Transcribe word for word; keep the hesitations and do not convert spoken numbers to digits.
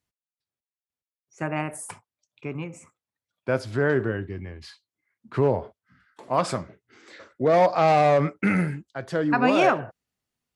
So that's good news. That's very, very good news. Cool. Awesome. Well, um, I tell you what. How about you?